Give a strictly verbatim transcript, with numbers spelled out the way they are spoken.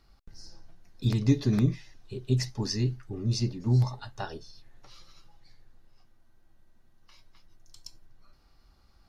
Il est détenu et exposé au musée du Louvre à Paris.